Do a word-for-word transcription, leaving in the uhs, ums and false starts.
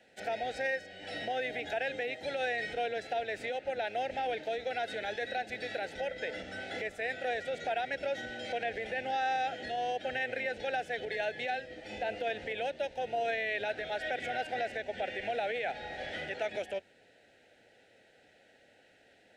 Buscamos es modificar el vehículo dentro de lo establecido por la norma o el Código Nacional de Tránsito y Transporte, que esté dentro de estos parámetros con el fin de no, no poner en riesgo la seguridad vial tanto del piloto como de las demás personas con las que compartimos la vía. ¿Qué tan costoso?